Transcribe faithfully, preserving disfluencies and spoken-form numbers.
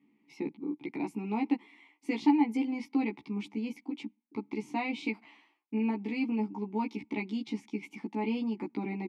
все это было прекрасно. Но это совершенно отдельная история, потому что есть куча потрясающих, надрывных, глубоких, трагических стихотворений, которые